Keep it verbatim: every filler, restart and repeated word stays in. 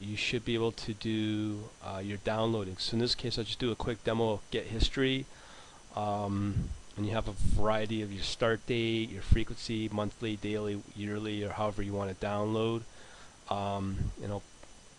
you should be able to do uh, your downloading. So in this case, I'll just do a quick demo of Get History. Um, and you have a variety of your start date, your frequency, monthly, daily, yearly, or however you want to download. Um, you know,